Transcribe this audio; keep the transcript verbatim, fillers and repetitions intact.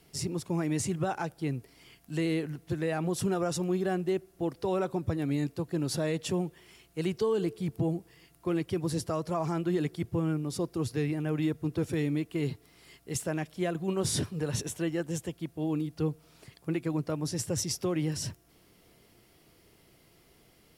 Hicimos con Jaime Silva, a quien le, le damos un abrazo muy grande por todo el acompañamiento que nos ha hecho él y todo el equipo con el que hemos estado trabajando y el equipo de nosotros de Diana Uribe punto F M, que están aquí algunos de las estrellas de este equipo bonito con el que contamos estas historias.